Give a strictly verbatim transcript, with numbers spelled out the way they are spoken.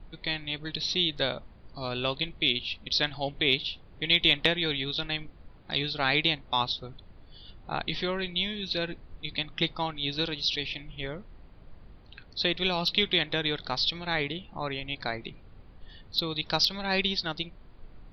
you can able to see the uh, login page. It's an home page. You need to enter your username, uh, user I D and password. Uh, if you're a new user, you can click on user registration here. So it will ask you to enter your customer I D or unique I D. So the customer I D is nothing